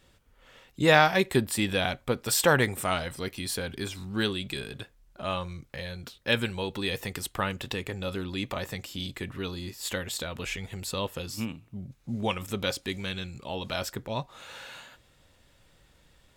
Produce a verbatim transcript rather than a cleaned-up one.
Yeah, I could see that, but the starting five, like you said, is really good. Um, and Evan Mobley, I think, is primed to take another leap. I think he could really start establishing himself as mm. one of the best big men in all of basketball.